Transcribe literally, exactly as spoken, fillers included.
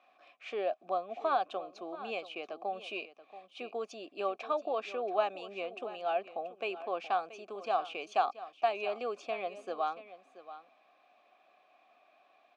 是文化种族灭绝的工具。据估计，有超过十五万名原住民儿童被迫上基督教学校，大约六千人死亡。